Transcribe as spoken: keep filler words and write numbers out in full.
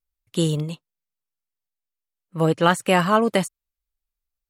kiinni. Voit laskea halutessa